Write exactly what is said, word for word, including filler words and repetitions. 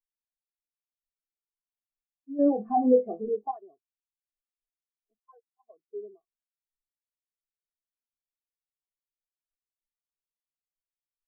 因为我怕那个巧克力化掉，我怕太好吃了嘛。